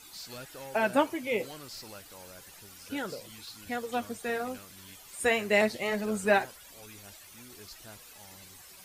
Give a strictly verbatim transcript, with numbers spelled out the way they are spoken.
select all uh, that. Don't forget. Want to select all that because candles. Candles are for sale. Saint Angela's dot com. All you have to do is tap on